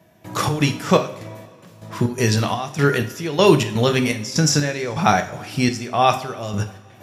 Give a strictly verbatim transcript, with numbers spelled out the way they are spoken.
Cody Cook, who is an author and theologian living in Cincinnati, Ohio. He is the author of